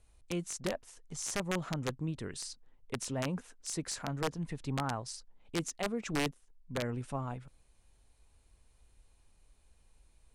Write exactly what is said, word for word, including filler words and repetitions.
Its depth is several hundred meters, its length six hundred fifty miles, its average width barely five.